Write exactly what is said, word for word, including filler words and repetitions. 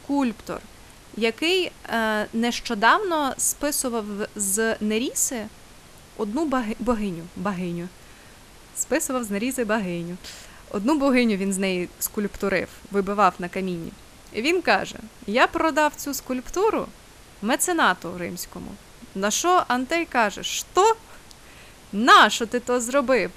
скульптор, який е, нещодавно списував з Неріси одну баги, богиню, богиню. Списував з Неріси богиню. Одну богиню він з неї скульптурив, вибивав на камінні. І він каже, я продав цю скульптуру меценату римському. На що Антей каже, що? Нащо ти то зробив?